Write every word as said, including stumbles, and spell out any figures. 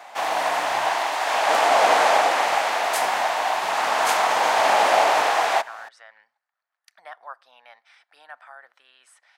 networking and being a part of these